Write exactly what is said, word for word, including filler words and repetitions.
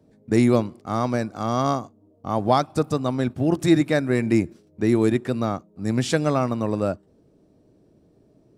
ദൈവം ആമേൻ ആ ആ വാഗ്ദത്തം നമ്മിൽ പൂർത്തീകരിക്കാൻ വേണ്ടി ദൈവം ഒരുക്കുന്ന നിമിഷങ്ങളാണെന്നുള്ളത്